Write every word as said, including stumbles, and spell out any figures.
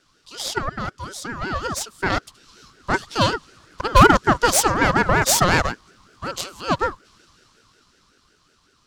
Isso não é esse fato, porque primeiro aconteceu ela na sala, indivíduo.